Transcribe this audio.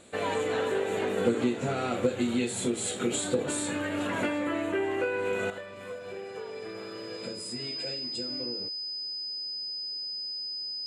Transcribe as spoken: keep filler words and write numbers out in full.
በጌታ በኢየሱስ ክርስቶስ ከዚህ ቀን ጀምሮ